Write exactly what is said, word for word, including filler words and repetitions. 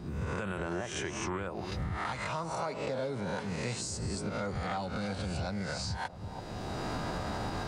than an electric drill. I can't quite get over that this is the boat that Alberta was lending us.